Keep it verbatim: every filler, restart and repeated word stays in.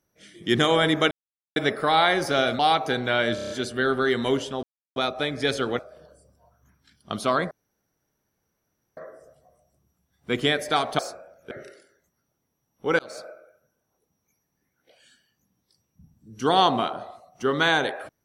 You know anybody that cries a lot and uh, is just very, very emotional about things? Yes, sir. What? I'm sorry? They can't stop talking. What else? Drama, dramatic,